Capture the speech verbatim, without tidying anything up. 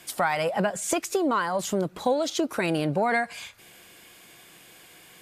Friday, about sixty miles from the Polish-Ukrainian border.